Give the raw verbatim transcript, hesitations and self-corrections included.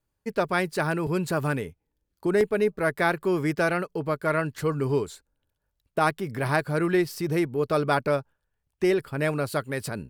यदि तपाईँ चाहनुहुन्छ भने, कुनै पनि प्रकारको वितरण उपकरण छोड्नुहोस् ताकि ग्राहकहरूले सिधै बोतलबाट तेल खन्याउन सक्नेछन्।